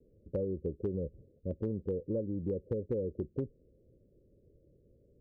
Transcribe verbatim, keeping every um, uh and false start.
paese come appunto la Libia, certo è che tutti